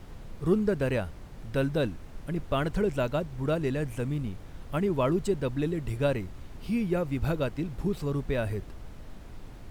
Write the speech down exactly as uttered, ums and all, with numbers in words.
रुंद दऱ्या, दलदल आणि पाणथळ जागांत बुडालेल्या जमिनी आणि वाळूचे दबलेले ढिगारे ही या विभागातील भूस्वरूपे आहेत.